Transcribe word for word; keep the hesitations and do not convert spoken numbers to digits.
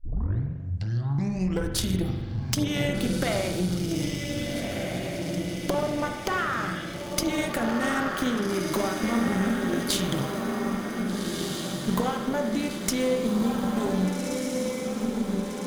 Mula cido tye ki pee i wiye pol matar tye ka nen ki iwi got ma mula cido got madit tye inyim lum.